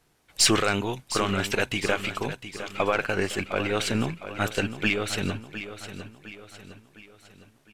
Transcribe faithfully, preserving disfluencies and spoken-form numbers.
Su rango cronoestratigráfico abarca desde el Paleoceno hasta el Plioceno.